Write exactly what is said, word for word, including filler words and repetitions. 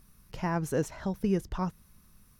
calves as healthy as possible.